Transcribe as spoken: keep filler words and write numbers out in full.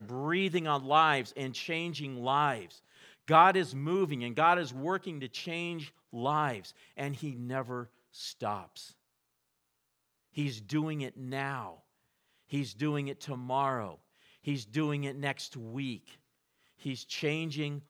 breathing on lives and changing lives. God is moving and God is working to change lives, and He never stops. He's doing it now. He's doing it tomorrow. He's doing it next week. He's changing